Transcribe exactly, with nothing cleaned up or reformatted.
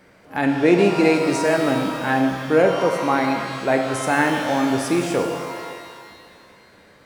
and very great discernment and breadth of mind like the sand on the seashore.